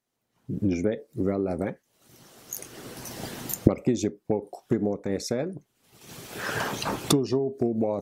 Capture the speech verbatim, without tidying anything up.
je vais vers l'avant. Remarquez, je n'ai pas coupé mon tincelle. Toujours pour bâtir